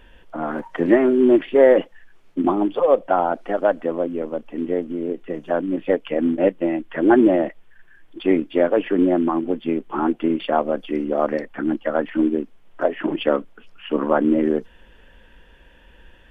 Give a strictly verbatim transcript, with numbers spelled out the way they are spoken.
드랭믹세 망조다 대가 되어야 된대기 제자미세 캠메된 당연히 제 제가训练 망고지 반티 샤바지 열에 당연 제가训练다训练수르반네